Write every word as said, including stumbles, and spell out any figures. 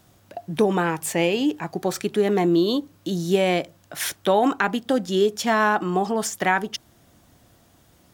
domácej, akú poskytujeme my, je v tom, aby to dieťa mohlo stráviť